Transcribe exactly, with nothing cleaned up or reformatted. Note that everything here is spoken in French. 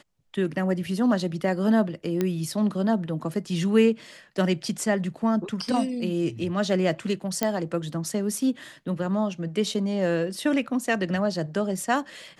de Gnawa Diffusion, moi j'habitais à Grenoble et eux ils sont de Grenoble. Donc en fait ils jouaient dans les petites salles du coin tout le Ok. temps. Et, et moi j'allais à tous les concerts. À l'époque je dansais aussi. Donc vraiment je me déchaînais euh, sur les concerts de Gnawa, j'adorais ça.